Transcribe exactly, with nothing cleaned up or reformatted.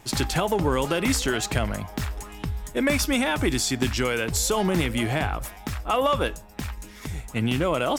to tell the world that Easter is coming. It makes me happy to see the joy that so many of you have. I love it. And you know what else